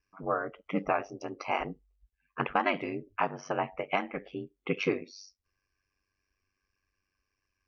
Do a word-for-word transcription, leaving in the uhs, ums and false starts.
Word two thousand ten, and when I do, I will select the Enter key to choose.